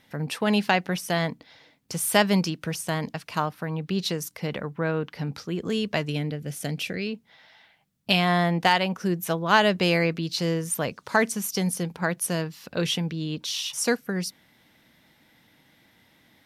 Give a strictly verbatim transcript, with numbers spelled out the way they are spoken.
from twenty-five percent to seventy percent of California beaches could erode completely by the end of the century. And that includes a lot of Bay Area beaches, like parts of Stinson, parts of Ocean Beach, surfers.